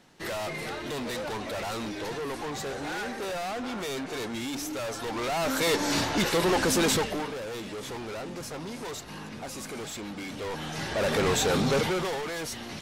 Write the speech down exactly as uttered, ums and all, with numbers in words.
donde encontrarán todo lo concerniente a anime, entrevistas, doblaje y todo lo que se les ocurre a ellos. Son grandes amigos, así es que los invito para que no sean perdedores